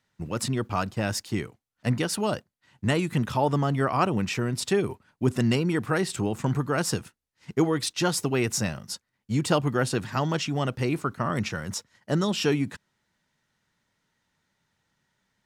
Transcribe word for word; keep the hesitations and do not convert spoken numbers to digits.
what's in your podcast queue. And guess what? Now you can call them on your auto insurance too with the Name Your Price tool from Progressive. It works just the way it sounds. You tell Progressive how much you want to pay for car insurance, and they'll show you.